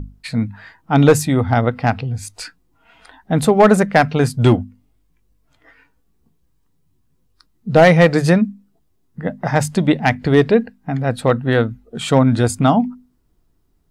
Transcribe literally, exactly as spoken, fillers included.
unless you have a catalyst. And so, what does a catalyst do? Dihydrogen has to be activated, and that is what we have shown just now.